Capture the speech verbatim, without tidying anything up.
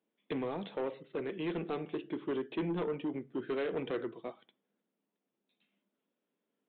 Im Rathaus ist eine ehrenamtlich geführte Kinder- und Jugendbücherei untergebracht.